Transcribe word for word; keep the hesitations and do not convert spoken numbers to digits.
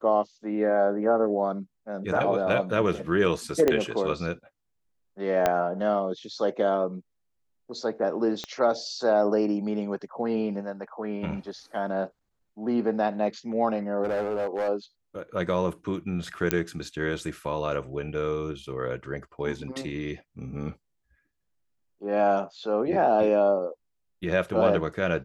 off the uh, the other one. And yeah, that was that, that was real suspicious, kidding, wasn't it? Yeah, no, it's just like um, just like that Liz Truss uh, lady meeting with the Queen, and then the Queen mm. just kind of leaving that next morning or whatever that was. Like all of Putin's critics mysteriously fall out of windows or uh, drink poison mm-hmm. tea. Mm-hmm. Yeah. So yeah, I. Uh, you have to wonder ahead. what kind of